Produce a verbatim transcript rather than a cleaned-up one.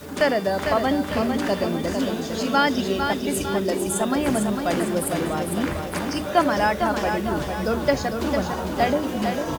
ಉತ್ತರದ ಪವನ್ ಪವನ್ ಕದನದಲ್ಲಿ ಶಿವಾಜಿಗೆ ತಪ್ಪಿಸಿಕೊಳ್ಳಲು ಸಮಯವನ್ನು ಪಡೆಯುವ ಸಲುವಾಗಿ ಚಿಕ್ಕ ಮರಾಠ ಪಡೆಯು ದೊಡ್ಡ ಶತ್ರುವನ್ನು ತಡೆ